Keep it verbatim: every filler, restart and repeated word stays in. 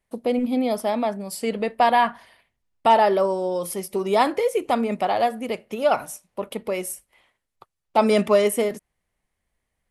súper ingeniosa, además nos sirve para, para los estudiantes y también para las directivas, porque pues también puede ser